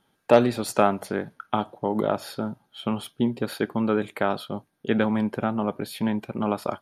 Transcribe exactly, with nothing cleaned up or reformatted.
Tali sostanze, acqua o gas, sono spinti a seconda del caso ed aumenteranno la pressione interna alla sacca.